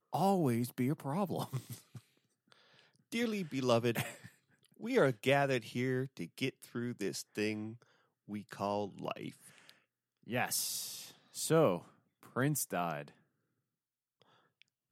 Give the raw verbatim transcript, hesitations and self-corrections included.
always be a problem. Dearly beloved, we are gathered here to get through this thing we call life. Yes. So, Prince died.